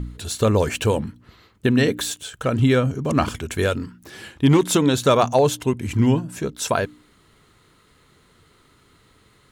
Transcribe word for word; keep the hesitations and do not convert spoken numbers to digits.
Das ist der Leuchtturm. Demnächst kann hier übernachtet werden. Die Nutzung ist aber ausdrücklich nur für zwei